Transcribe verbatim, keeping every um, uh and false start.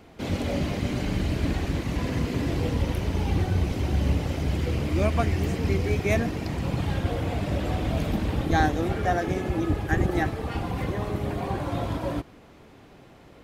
Siguro pag titigil, gagawin talaga yung ano niya.